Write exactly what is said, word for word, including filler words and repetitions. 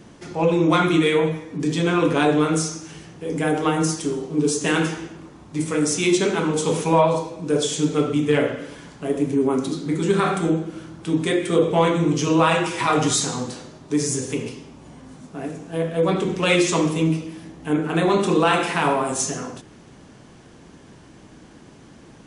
all in one video, the general guidelines, uh, guidelines to understand differentiation and also flaws that should not be there, right? If you want to, because you have to to get to a point in which you like how you sound. This is the thing, right? I, I want to play something and, and I want to like how I sound.